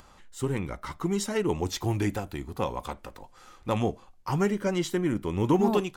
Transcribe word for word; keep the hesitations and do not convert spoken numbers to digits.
ソ連が核ミサイルを持ち込んでいたということは分かったと。だからもうアメリカにしてみると喉元に